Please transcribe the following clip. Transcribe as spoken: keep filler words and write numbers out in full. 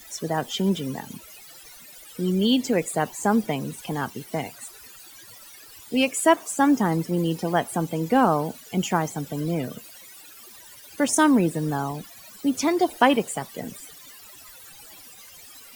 facts without changing them. We need to accept some things cannot be fixed. We accept sometimes we need to let something go and try something new. For some reason, though, we tend to fight acceptance.